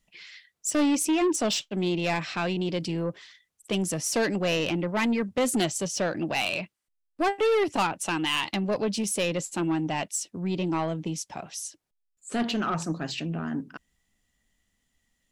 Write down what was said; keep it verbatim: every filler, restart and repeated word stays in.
So you see on social media how you need to do things a certain way and to run your business a certain way. What are your thoughts on that? And what would you say to someone that's reading all of these posts? Such an awesome question, Dawn.